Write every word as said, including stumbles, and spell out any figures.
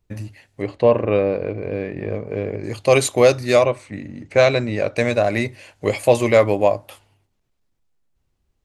دي ويختار آه، آه، يختار سكواد يعرف ي- فعلا يعتمد عليه ويحفظوا لعب بعض.